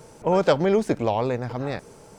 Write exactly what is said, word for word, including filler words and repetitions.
โอ้แต่ไม่รู้สึกร้อนเลยนะครับเนี่ย